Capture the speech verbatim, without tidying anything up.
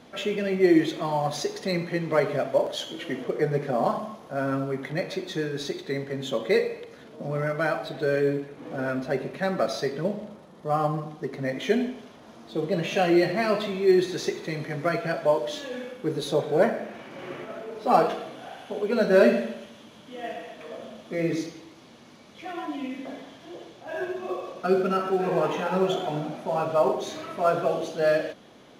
Actually going to use our sixteen pin breakout box, which we put in the car. Um, we've connected to the sixteen pin socket, and we're about to do um, take a CAN bus signal from the connection. So we're going to show you how to use the sixteen pin breakout box with the software. So what we're going to do is open up all of our channels on five volts. five volts there.